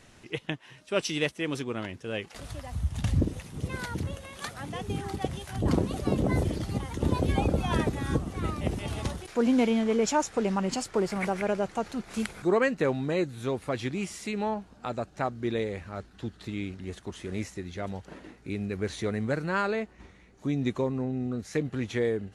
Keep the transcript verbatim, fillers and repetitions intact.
Cioè ci divertiremo sicuramente, dai. Pollino è il regno delle ciaspole, ma le ciaspole sono davvero adatte a tutti? Sicuramente è un mezzo facilissimo, adattabile a tutti gli escursionisti, diciamo, in versione invernale, quindi con un semplice